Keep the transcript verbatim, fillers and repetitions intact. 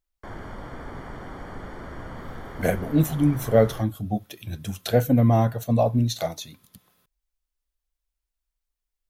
We hebben onvoldoende vooruitgang geboekt in het doeltreffender maken van de administratie.